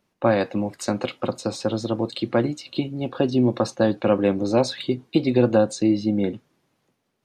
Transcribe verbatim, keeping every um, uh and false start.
Поэтому в центр процесса разработки политики необходимо поставить проблемы засухи и деградации земель.